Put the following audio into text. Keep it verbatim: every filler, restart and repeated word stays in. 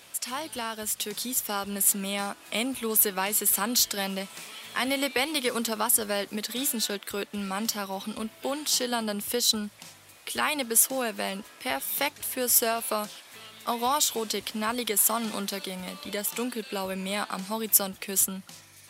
Kristallklares, türkisfarbenes Meer, endlose weiße Sandstrände, eine lebendige Unterwasserwelt mit Riesenschildkröten, Mantarochen und bunt schillernden Fischen, kleine bis hohe Wellen, perfekt für Surfer, orangerote, knallige Sonnenuntergänge, die das dunkelblaue Meer am Horizont küssen,